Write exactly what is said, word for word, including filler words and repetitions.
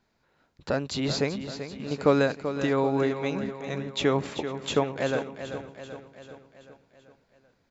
Tan Chee Seng, Nicolette Teo Wei Min, and Choe Fook Cheong Alan.